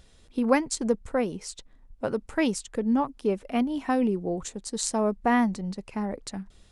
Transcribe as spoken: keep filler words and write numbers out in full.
He went to the priest, but the priest could not give any holy water to so abandoned a character.